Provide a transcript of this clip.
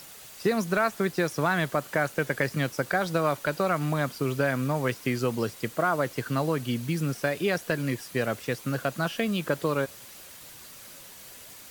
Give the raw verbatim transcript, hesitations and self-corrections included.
Всем здравствуйте, с вами подкаст «Это коснется каждого», в котором мы обсуждаем новости из области права, технологий, бизнеса и остальных сфер общественных отношений, которые